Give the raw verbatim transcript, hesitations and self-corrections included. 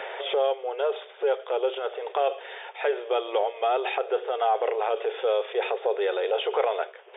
منسق لجنة إنقاذ حزب العمال حدثنا عبر الهاتف في حصادية ليلى. شكرا لك.